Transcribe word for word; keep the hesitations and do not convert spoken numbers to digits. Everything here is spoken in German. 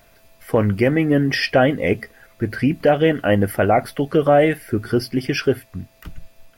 Von Gemmingen-Steineck betrieb darin eine Verlagsdruckerei für christliche Schriften.